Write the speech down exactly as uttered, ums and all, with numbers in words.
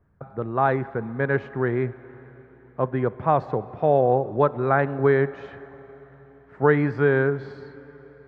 the life and ministry of the Apostle Paul, what language, phrases,